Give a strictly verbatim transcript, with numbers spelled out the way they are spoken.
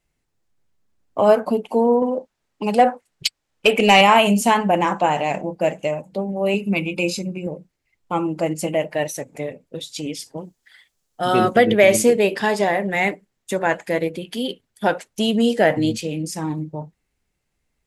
और खुद को मतलब एक नया इंसान बना पा रहा है वो करते हो, तो वो एक मेडिटेशन भी हो, हम कंसिडर कर सकते हैं उस चीज को। बिल्कुल बट बिल्कुल वैसे बिल्कुल। देखा जाए, मैं जो बात कर रही थी कि भक्ति भी करनी हम्म, चाहिए इंसान को।